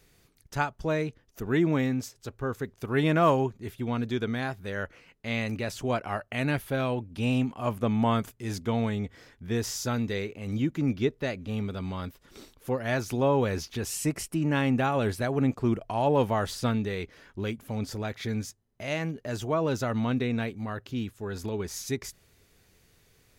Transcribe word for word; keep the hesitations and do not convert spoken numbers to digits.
Top play, three wins. It's a perfect three and oh if you want to do the math there. And guess what? Our N F L Game of the Month is going this Sunday, and you can get that Game of the Month for as low as just sixty-nine dollars. That would include all of our Sunday late phone selections and as well as our Monday night marquee for as low as sixty dollars.